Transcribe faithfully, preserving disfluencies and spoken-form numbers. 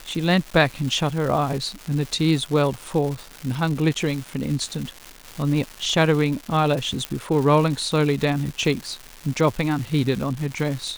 She leant back and shut her eyes, and the tears welled forth and hung glittering for an instant on the shadowing eyelashes before rolling slowly down her cheeks and dropping unheeded on her dress.